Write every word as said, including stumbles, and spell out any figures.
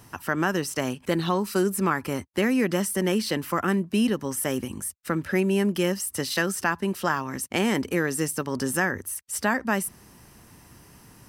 For Mother's Day, then Whole Foods Market. They're your destination for unbeatable savings. From premium gifts to show-stopping flowers and irresistible desserts. Start by...